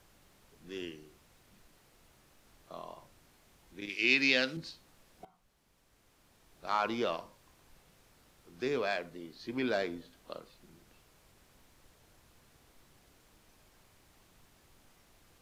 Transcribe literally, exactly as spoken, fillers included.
the, uh, the Aryans, the Arya, they were the civilized persons.